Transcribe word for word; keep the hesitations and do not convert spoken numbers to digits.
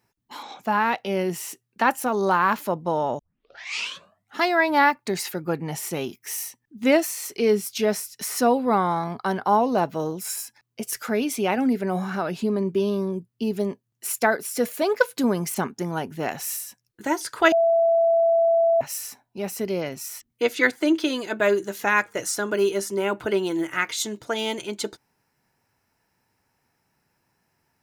That is that's a laughable hiring actors, for goodness sakes. This is just so wrong on all levels. It's crazy. I don't even know how a human being even starts to think of doing something like this. That's quite... Yes. Yes, it is. If you're thinking about the fact that somebody is now putting in an action plan into